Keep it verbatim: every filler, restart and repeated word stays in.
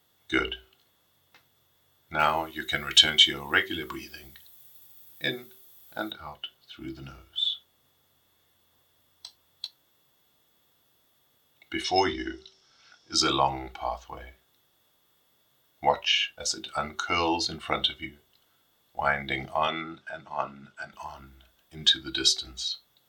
Good. Now you can return to your regular breathing, in and out through the nose. Before you is a long pathway. Watch as it uncurls in front of you, winding on and on and on into the distance.